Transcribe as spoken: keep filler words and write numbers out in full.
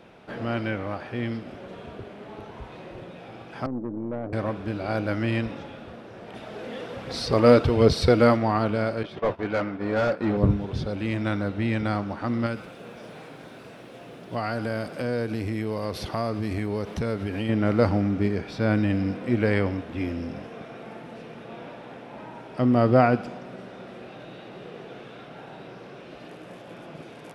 الرحمن الرحيم. الحمد لله رب العالمين، الصلاة والسلام على أشرف الأنبياء والمرسلين نبينا محمد وعلى آله وأصحابه والتابعين لهم بإحسان إلى يوم الدين. أما بعد،